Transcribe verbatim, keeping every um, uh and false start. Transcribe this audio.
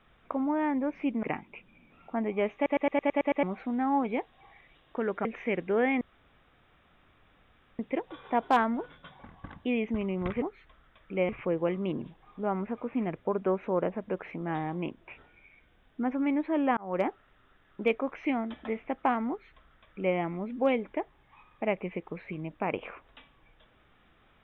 acomodando sin grande. Cuando ya está, tenemos una olla, colocamos el cerdo dentro, tapamos y disminuimos el fuego al mínimo. Lo vamos a cocinar por dos horas aproximadamente. Más o menos a la hora de cocción destapamos, le damos vuelta para que se cocine parejo.